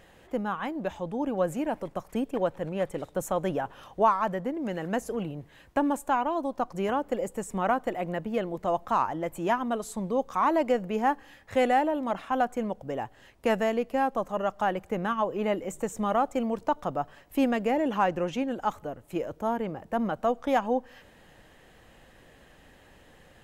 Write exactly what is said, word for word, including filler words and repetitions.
اجتماع بحضور وزيرة التخطيط والتنمية الاقتصادية وعدد من المسؤولين تم استعراض تقديرات الاستثمارات الأجنبية المتوقعة التي يعمل الصندوق على جذبها خلال المرحلة المقبلة. كذلك تطرق الاجتماع إلى الاستثمارات المرتقبة في مجال الهيدروجين الأخضر في إطار ما تم توقيعه